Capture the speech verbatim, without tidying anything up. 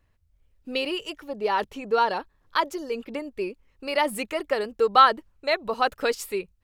ਮੇਰੇ ਇੱਕ ਵਿਦਿਆਰਥੀ ਦੁਆਰਾ ਅੱਜ ਲਿੰਕਡਇਨ 'ਤੇ ਮੇਰਾ ਜ਼ਿਕਰ ਕਰਨ ਤੋਂ ਬਾਅਦ ਮੈਂ ਬਹੁਤ ਖੁਸ਼ ਸੀ।